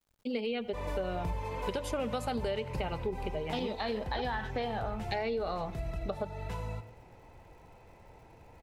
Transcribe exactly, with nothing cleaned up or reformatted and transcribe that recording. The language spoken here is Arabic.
اللي هي بت بتبشر البصل دايركتلي على طول كده يعني. ايوه ايوه ايوه عارفاها اه ايوه اه بحط